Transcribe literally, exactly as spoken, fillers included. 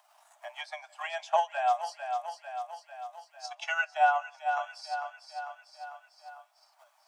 And using the three inch hold downs, secure it down in place.